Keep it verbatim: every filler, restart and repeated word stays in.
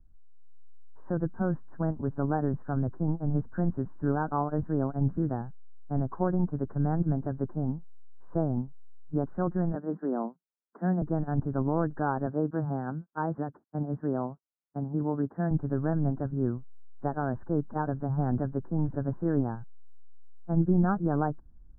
So the posts went with the letters from the king and his princes throughout all Israel and Judah, and according to the commandment of the king, saying, Ye children of Israel, turn again unto the Lord God of Abraham, Isaac, and Israel, and he will return to the remnant of you, that are escaped out of the hand of the kings of Assyria. And be not ye like